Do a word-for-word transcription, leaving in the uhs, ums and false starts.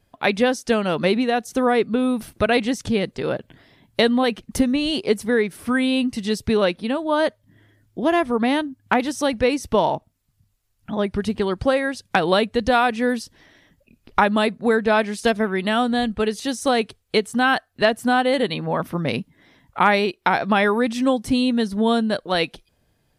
I just don't know. Maybe that's the right move, but I just can't do it. And like, to me, it's very freeing to just be like, you know what? Whatever, man. I just like baseball. I like particular players. I like the Dodgers. I might wear Dodger stuff every now and then, but it's just like, it's not, that's not it anymore for me. I, I my original team is one that like,